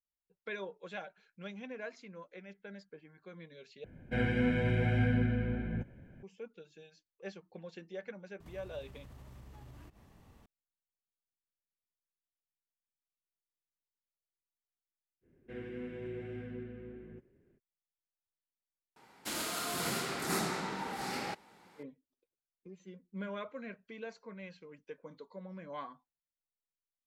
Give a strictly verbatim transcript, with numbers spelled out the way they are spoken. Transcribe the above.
Pero, o sea, no en general, sino en esto en específico de mi universidad. Justo, entonces, eso, como sentía que no me servía, la dejé. Sí, sí, me voy a poner pilas con eso y te cuento cómo me va.